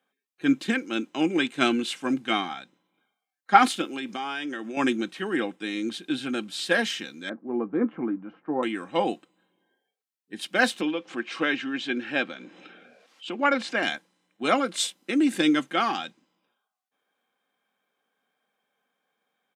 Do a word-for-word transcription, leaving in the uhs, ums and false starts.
Contentment only comes from God. Constantly buying or wanting material things is an obsession that will eventually destroy your hope. It's best to look for treasures in heaven. So what is that? Well, it's anything of God.